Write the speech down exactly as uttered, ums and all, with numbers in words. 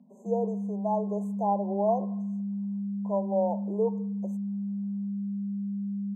original de Star Wars como Luke